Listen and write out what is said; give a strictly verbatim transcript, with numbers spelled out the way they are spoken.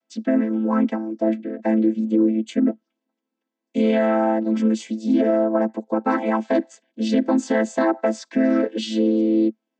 petit peu même moins qu'un montage de, de vidéos YouTube. Et euh, donc je me suis dit, euh, voilà, pourquoi pas. Et en fait, j'ai pensé à ça parce que j'ai